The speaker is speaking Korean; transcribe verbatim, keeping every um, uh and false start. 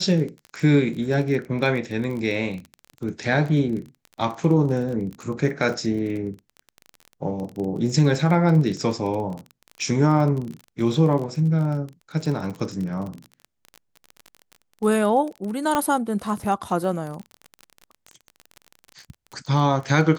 사실 그 이야기에 공감이 되는 게, 그 대학이 앞으로는 그렇게까지, 어, 뭐, 인생을 살아가는 데 있어서 중요한 요소라고 생각하지는 않거든요. 왜요? 우리나라 사람들은 다 대학 가잖아요. 그 다 대학을